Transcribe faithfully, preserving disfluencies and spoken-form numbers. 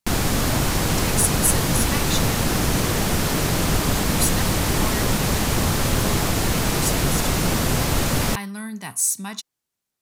I learned that smudge